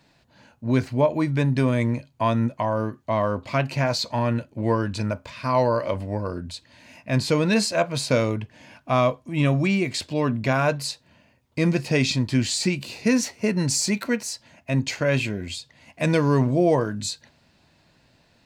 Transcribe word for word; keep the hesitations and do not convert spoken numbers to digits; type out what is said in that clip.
with what we've been doing on our, our podcasts on words and the power of words. And so in this episode, uh, you know, we explored God's invitation to seek his hidden secrets and treasures and the rewards